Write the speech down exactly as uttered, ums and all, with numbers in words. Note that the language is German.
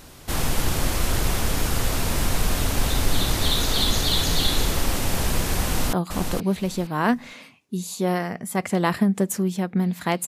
auch auf der Oberfläche war. Ich äh, sagte lachend dazu, ich habe mein Freizeit